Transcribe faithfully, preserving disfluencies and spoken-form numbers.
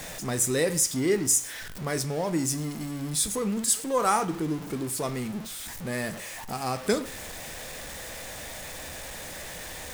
mais leves que eles, mais móveis, e, e isso foi muito explorado pelo, pelo Flamengo, né? A, a, tanto